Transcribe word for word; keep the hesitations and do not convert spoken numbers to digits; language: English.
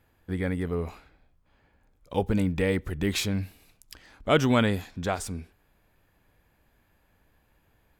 They're going to give a opening day prediction. But I just want to jot some